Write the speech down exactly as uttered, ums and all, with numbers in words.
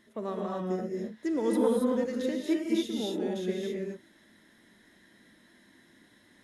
falan var diye. Değil mi? O zaman o derece tek dişi mi oluyor şeyle bu?